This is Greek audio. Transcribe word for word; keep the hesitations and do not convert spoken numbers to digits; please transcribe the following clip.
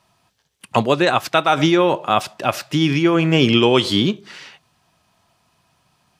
Οπότε αυτά τα δύο, αυ, αυτοί οι δύο είναι οι λόγοι